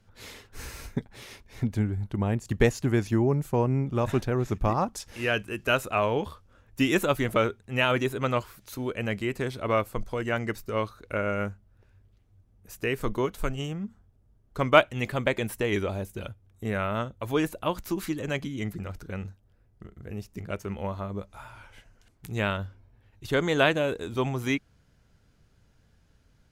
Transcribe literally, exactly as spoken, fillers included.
Du, du meinst die beste Version von Love Will Tear Us Apart? Ja, das auch. Die ist auf jeden Fall, ja, aber die ist immer noch zu energetisch, aber von Paul Young gibt es doch äh, Stay for Good von ihm. Come back, nee, Come Back and Stay, so heißt er. Ja, obwohl ist auch zu viel Energie irgendwie noch drin, wenn ich den gerade so im Ohr habe. Ja, ich höre mir leider so Musik